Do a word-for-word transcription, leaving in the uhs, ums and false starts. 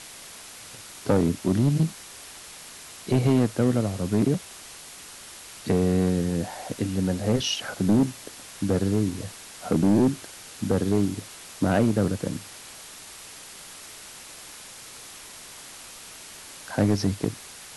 طيب قوليلي ايه هي الدولة العربية آه اللي ملهاش حدود برية حدود برية مع اي دولة تانية؟ حاجة زي كده.